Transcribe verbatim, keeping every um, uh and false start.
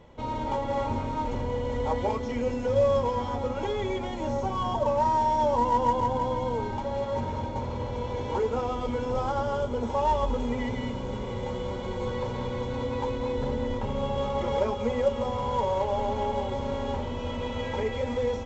I want you to know I believe in your soul. Rhythm and rhyme and harmony. You help me along, making this